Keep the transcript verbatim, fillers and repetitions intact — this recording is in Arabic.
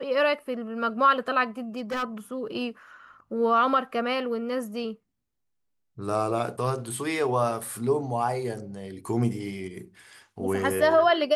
ايه رأيك في المجموعة اللي طالعة جديد دي، ده الدسوقي وعمر كمال والناس دي؟ لا لا، طه الدسوقي هو في لون معين الكوميدي. و بس حاساه هو اللي